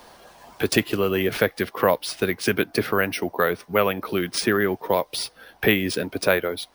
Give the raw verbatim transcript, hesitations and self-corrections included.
Particularly effective crops that exhibit differential growth well include cereal crops, peas and potatoes.